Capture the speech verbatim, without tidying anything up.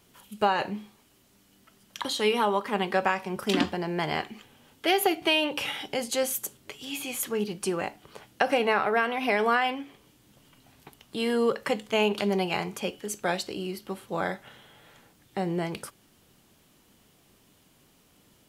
but I'll show you how we'll kind of go back and clean up in a minute. This, I think, is just the easiest way to do it. Okay, now around your hairline, you could think, and then again, take this brush that you used before, and then